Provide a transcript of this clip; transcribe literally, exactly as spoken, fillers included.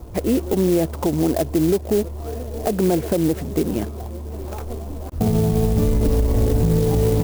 حقيقة أمنياتكم ونقدم لكم أجمل فن في الدنيا.